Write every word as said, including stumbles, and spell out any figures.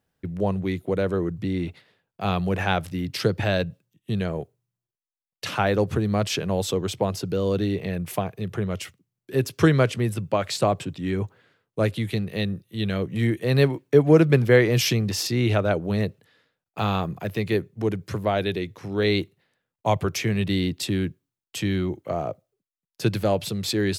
one week, whatever it would be, um, would have the trip head, you know, title pretty much, and also responsibility, and, fi- and pretty much, it's pretty much means the buck stops with you. Like you can, and you know, you, and it, it would have been very interesting to see how that went. Um, I think it would have provided a great opportunity to, to, uh, to develop some serious